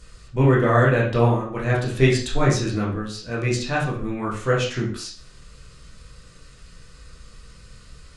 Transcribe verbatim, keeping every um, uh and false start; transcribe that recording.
Beauregard, at dawn, would have to face twice his numbers, at least half of whom were fresh troops.